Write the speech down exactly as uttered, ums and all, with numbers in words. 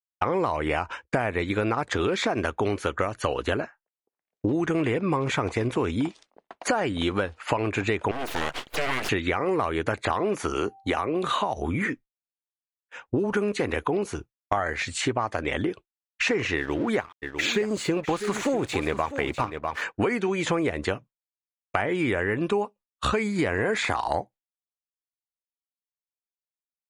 杨老爷带着一个拿折扇的公子哥走进来，吴征连忙上前作揖，再一问，方知这公子是杨老爷的长子杨浩玉。吴征见这公子二十七八的年龄，甚是儒雅，身形不似父亲那帮肥胖，唯独一双眼睛，白眼人多，黑眼人少。